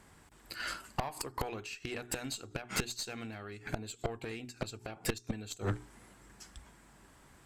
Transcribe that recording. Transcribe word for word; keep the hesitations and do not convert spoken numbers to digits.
After college, he attends a Baptist seminary and is ordained as a Baptist minister.